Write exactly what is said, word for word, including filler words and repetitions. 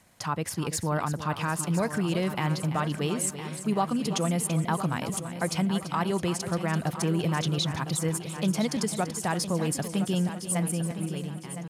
topics we explore on the podcast in more creative and embodied ways, we welcome you to join us in Alchemize, our ten-week audio-based program of daily imagination practices intended to disrupt status quo ways of thinking, sensing, relating, and